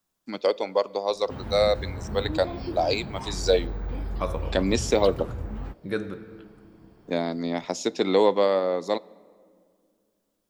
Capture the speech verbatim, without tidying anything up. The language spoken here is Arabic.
متعتهم برضه هازارد ده بالنسبة لي كان لعيب ما فيش زيه. حصل كان والله ميسي هازارد. جدا. يعني حسيت اللي هو بقى ظلم